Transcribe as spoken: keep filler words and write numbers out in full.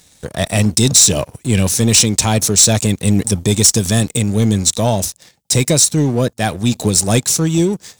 and did so, you know, finishing tied for second in the biggest event in women's golf. Take us through what that week was like for you,